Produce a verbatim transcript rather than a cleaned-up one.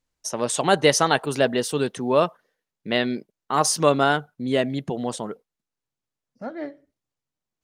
ça va sûrement descendre à cause de la blessure de Tua. Mais en ce moment, Miami, pour moi, sont là. OK.